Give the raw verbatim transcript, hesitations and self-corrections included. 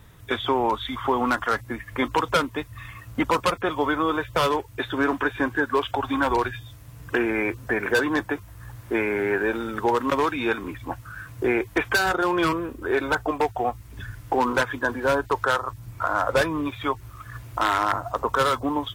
Eso sí fue una característica importante. Y por parte del gobierno del estado estuvieron presentes los coordinadores eh, del gabinete eh, del gobernador y él mismo. Eh, esta reunión él la convocó con la finalidad de tocar, a dar inicio a, a tocar algunos